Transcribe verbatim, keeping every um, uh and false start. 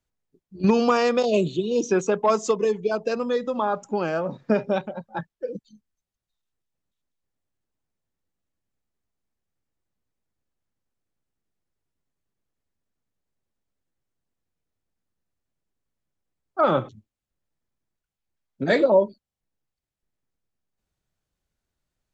Numa emergência, você pode sobreviver até no meio do mato com ela. Ah, legal.